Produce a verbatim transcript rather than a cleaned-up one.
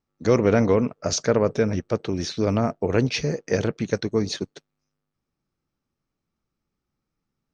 Gaur berangon, azkar batean aipatu dizudana oraintxe errepikatuko dizut.